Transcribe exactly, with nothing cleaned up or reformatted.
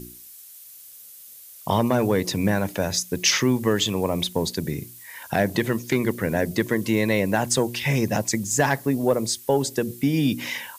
on my way to manifest the true version of what I'm supposed to be. I have different fingerprint, I have different D N A, and that's okay. That's exactly what I'm supposed to be.